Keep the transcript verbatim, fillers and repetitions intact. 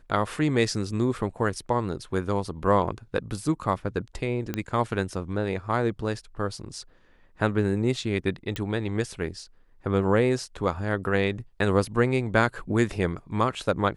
our Freemasons knew from correspondence with those abroad that Bezúkhov had obtained the confidence of many highly placed persons, had been initiated into many mysteries, had been raised to a higher grade, and was bringing back with him much that might